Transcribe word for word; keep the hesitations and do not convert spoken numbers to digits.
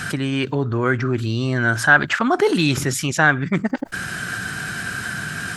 aquele odor de urina, sabe? Tipo, é uma delícia, assim, sabe?